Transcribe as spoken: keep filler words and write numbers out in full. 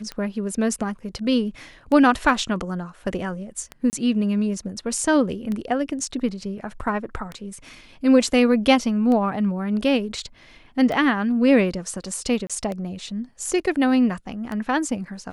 where he was most likely to be, were not fashionable enough for the Elliots, whose evening amusements were solely in the elegant stupidity of private parties, in which they were getting more and more engaged, and Anne, wearied of such a state of stagnation, sick of knowing nothing, and fancying herself